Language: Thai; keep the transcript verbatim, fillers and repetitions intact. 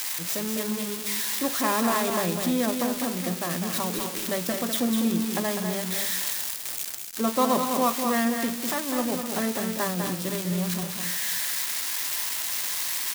จะมีลูกค้ารายใหม่ที่เราต้องทำเอกสารให้เขาอีกไหนจะประชุมอีกอะไรเงี้ยแล้วก็แบบพวกงานติดตั้งระบบอะไรต่างๆอีกอะไรเงี้ยค่ะ